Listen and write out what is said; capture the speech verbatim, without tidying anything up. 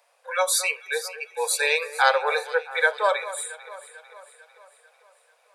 simples y poseen árboles respiratorios.